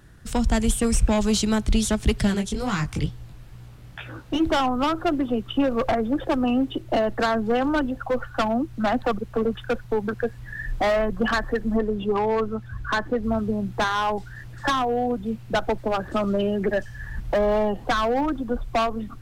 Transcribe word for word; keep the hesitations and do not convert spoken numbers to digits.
fortalecer os povos de matriz africana aqui no Acre? Então, nosso objetivo é justamente é, trazer uma discussão, né, sobre políticas públicas é, de racismo religioso, racismo ambiental, saúde da população negra, é, saúde dos povos